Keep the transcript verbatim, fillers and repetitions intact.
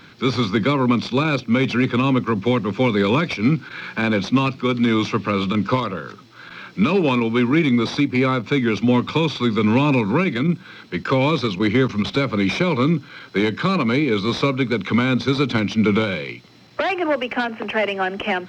This is the government's last major economic report before the election, and it's not good news for President Carter. No one will be reading the C P I figures more closely than Ronald Reagan because, as we hear from Stephanie Shelton, the economy is the subject that commands his attention today. Reagan will be concentrating on campaign